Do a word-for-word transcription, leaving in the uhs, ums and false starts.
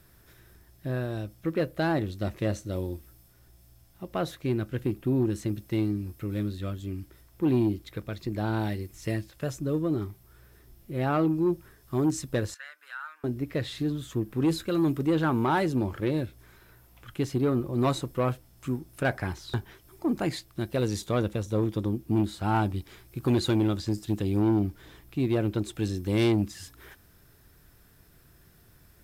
uh, proprietários da festa da uva. Ao passo que na prefeitura sempre tem problemas de ordem política, partidária, etcétera. Festa da uva não. É algo onde se percebe a alma de Caxias do Sul. Por isso que ela não podia jamais morrer, porque seria o, o nosso próprio fracasso. Não contar aquelas histórias da festa da uva, todo mundo sabe, que começou em mil novecentos e trinta e um, que vieram tantos presidentes.